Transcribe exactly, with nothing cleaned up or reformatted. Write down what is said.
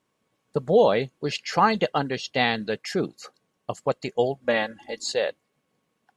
The boy was trying to understand the truth of what the old man had said.